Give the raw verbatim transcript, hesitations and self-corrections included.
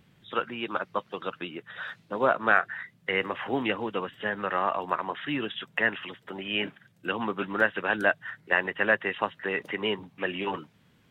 الإسرائيلية مع الضفة الغربية، سواء مع مفهوم يهوذا والسامرة أو مع مصير السكان الفلسطينيين اللي هم بالمناسبة هلأ يعني ثلاثة فاصلة اثنين مليون